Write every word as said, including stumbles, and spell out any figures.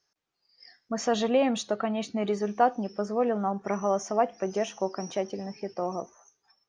Мы сожалеем, что конечный результат не позволил нам проголосовать в поддержку окончательных итогов.